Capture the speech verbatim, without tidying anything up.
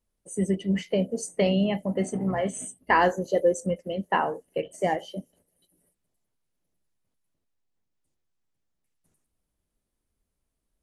esses últimos tempos tem acontecido mais casos de adoecimento mental. O que é que você acha?